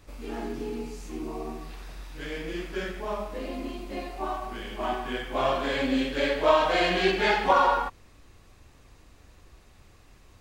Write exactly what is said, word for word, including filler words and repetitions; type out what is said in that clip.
Grandissimo. Venite qua, venite qua, venite qua, venite qua, venite qua.